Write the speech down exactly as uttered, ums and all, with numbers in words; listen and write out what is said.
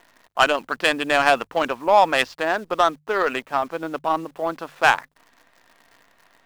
I don't pretend to know how the point of law may stand, but I'm thoroughly competent upon the point of fact.